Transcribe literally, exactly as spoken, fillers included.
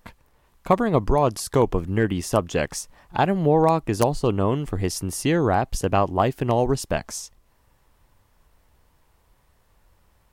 Covering a broad scope of nerdy subjects, Adam Warrock is also known for his sincere raps about life in all respects.